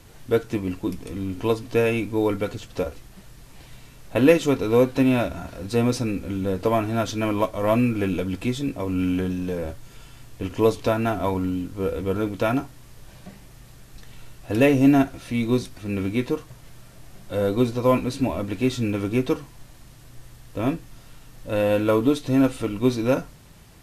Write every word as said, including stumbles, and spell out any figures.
بكتب الكود الكلاس بتاعي جوه الباكج بتاعتي. هنلاقي شويه ادوات تانية زي مثلا طبعا هنا عشان نعمل ران للابليكيشن او للكلاس بتاعنا او البرنامج بتاعنا. هنلاقي هنا في جزء في النافيجيتور، جزء ده طبعا اسمه ابليكيشن نافيجيتور، تمام. آه لو دوست هنا في الجزء ده